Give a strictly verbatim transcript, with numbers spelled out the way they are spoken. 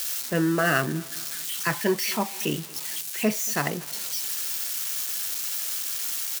fy mam ac yn llogi pesau.